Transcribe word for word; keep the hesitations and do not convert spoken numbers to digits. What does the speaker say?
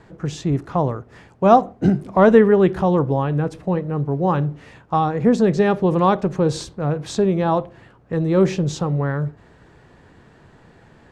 perceive color. Well, are they really colorblind? That's point number one. Uh, here's an example of an octopus uh, sitting out in the ocean somewhere.